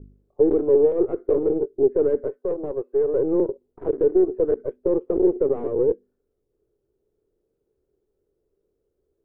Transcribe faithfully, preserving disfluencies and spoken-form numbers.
هو الموال أكثر من من سبعة أشهر ما بصير، لأنه حددوه بسبعة أشهر سموه تبعوي.